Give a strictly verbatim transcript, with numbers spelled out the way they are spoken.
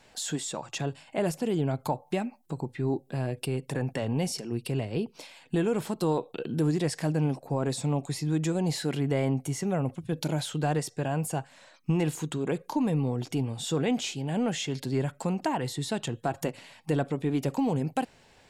sui social. È la storia di una coppia poco più eh, che trentenne, sia lui che lei. Le loro foto, devo dire, scaldano il cuore. Sono questi due giovani sorridenti, sembrano proprio trasudare speranza nel futuro, e come molti, non solo in Cina, hanno scelto di raccontare sui social parte della propria vita comune. In parte